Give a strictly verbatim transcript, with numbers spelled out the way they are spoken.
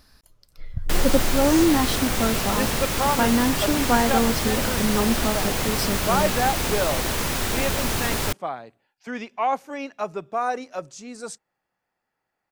With a glowing national profile, the financial viability of the non-profit also grew. By that will, we have been sanctified through the offering of the body of Jesus